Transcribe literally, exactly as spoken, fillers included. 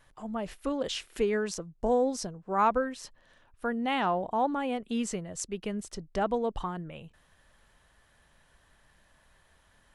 Oh, my foolish fears of bulls and robbers! For now all my uneasiness begins to double upon me.